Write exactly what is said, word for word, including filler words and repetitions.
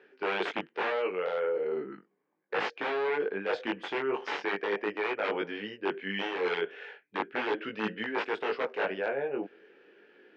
Tu es un sculpteur. Euh, est-ce que la sculpture s'est intégrée dans votre vie depuis, euh, depuis le tout début? Est-ce que c'est un choix de carrière? Ou...